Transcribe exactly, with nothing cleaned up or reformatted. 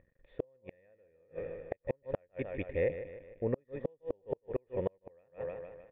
ন্যায়ালয়ৰ এখন চাৰ্কিট পিঠে ঊনৈছশ চৌসত্তৰ চনৰ পৰা